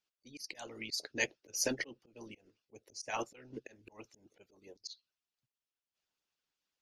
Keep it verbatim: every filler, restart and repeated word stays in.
These galleries connect the central pavilion with the southern and northern pavilions.